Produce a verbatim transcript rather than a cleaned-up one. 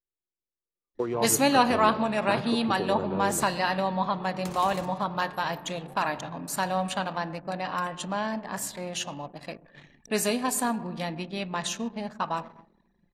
بسم الله الرحمن الرحیم. اللهم صل علی محمد و آل محمد و عجل فرجهم. سلام شنوندگان ارجمند، عصر شما بخیر. رضایی هستم، گوینده مشروح خبر